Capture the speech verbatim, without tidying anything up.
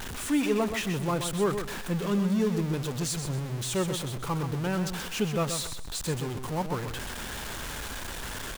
Free election of life's work and unyielding mental discipline in the service of the common demands should thus steadily cooperate.